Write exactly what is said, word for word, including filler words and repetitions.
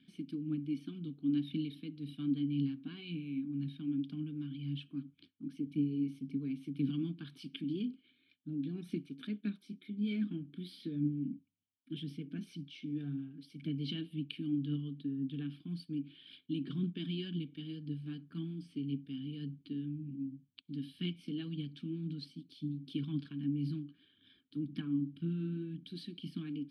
C'était au mois de décembre, donc on a fait les fêtes de fin d'année là-bas et on a fait en même temps le mariage, quoi. Donc c'était, c'était, ouais, c'était vraiment particulier. L'ambiance était très particulière. En plus, euh, je ne sais pas si tu as, si tu as déjà vécu en dehors de, de la France, mais les grandes périodes, les périodes de vacances et les périodes de, de fêtes, c'est là où il y a tout le monde aussi qui, qui rentre à la maison. Donc, tu as un peu tous ceux qui sont à l'étranger